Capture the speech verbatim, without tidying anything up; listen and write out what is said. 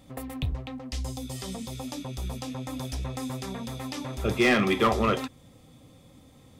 Again, we don't want to